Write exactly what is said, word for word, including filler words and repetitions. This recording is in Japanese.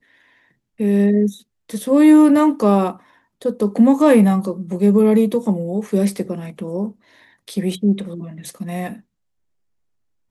えー、で、そういうなんか、ちょっと細かいなんかボキャブラリーとかも増やしていかないと厳しいってことなんですかね。